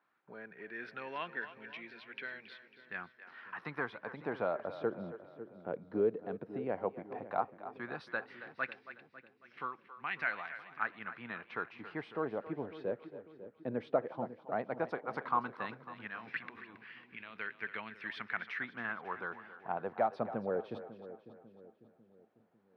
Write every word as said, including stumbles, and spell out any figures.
when it is no longer, when Jesus returns. Yeah, I think there's I think there's a, a certain uh, good empathy I hope we pick up through this. That like for my entire life, I you know being in a church, you hear stories about people who are sick and they're stuck at home, right? Like that's a that's a common thing. You know, people who you know they're they're going through some kind of treatment or they're uh, they've got something where it's just